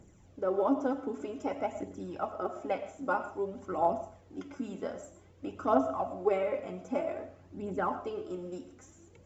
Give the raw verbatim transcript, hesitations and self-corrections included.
The waterproofing capacity of a flat's bathroom floors decreases because of wear and tear, resulting in leaks.